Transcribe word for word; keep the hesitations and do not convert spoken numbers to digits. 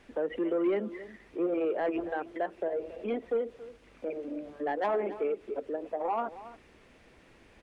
para decirlo bien. Eh, hay una plaza de mieses en la nave, que es la planta A,